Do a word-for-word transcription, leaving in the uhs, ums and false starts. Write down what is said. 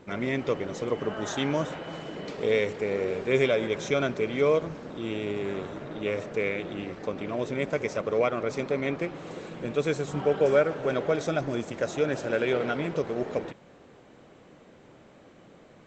Que nosotros propusimos este, desde la dirección anterior y, y, este, y continuamos en esta, que se aprobaron recientemente. Entonces es un poco ver, bueno, cuáles son las modificaciones a la ley de ordenamiento que busca optimizar